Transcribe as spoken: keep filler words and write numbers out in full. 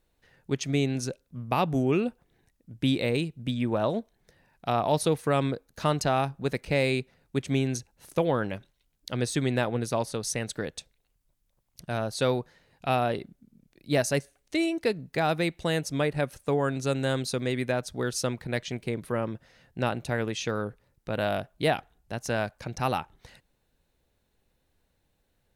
which means Babul, B A B U L. Uh, also from Kanta with a K, which means thorn. I'm assuming that one is also Sanskrit. Uh, so, uh, yes, I think agave plants might have thorns on them, so maybe that's where some connection came from. Not entirely sure, but uh, yeah, that's a Kantala.